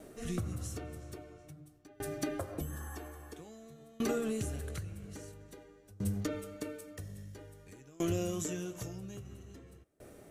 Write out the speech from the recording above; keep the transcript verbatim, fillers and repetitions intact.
Please. Tombent les actrices et dans leurs yeux chromés